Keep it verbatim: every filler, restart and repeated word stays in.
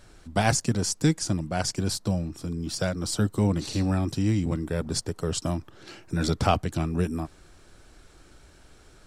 basket of sticks and a basket of stones, and you sat in a circle and it came around to you. You went and grabbed a stick or a stone, and there's a topic on written on.